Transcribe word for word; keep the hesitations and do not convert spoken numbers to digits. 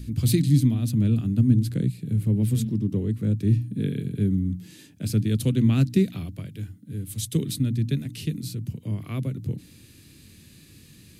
præcis lige så meget som alle andre mennesker, ikke? For hvorfor skulle du dog ikke være det? Øh, øh, altså, det, jeg tror, det er meget det arbejde. Øh, forståelsen af det, den erkendelse på, og arbejde på.